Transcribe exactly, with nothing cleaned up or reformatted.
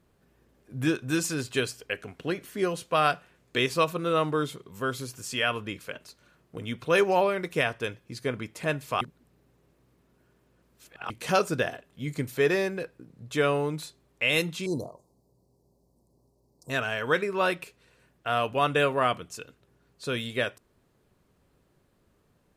th- this is just a complete feel spot based off of the numbers versus the Seattle defense. When you play Waller in the captain, he's going to be ten five. Because of that, you can fit in Jones and Geno. And I already like uh, Wan'Dale Robinson. So you got